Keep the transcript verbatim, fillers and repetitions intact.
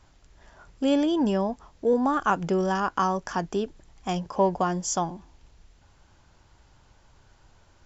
Lily Neo Umar Abdullah Al Khatib and Koh Guan Song